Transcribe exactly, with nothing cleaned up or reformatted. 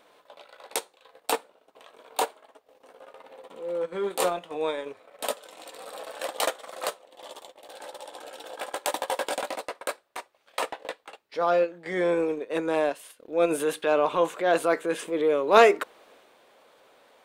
Uh, who's going to win? Dragoon M F wins this battle. Hope you guys like this video. Like!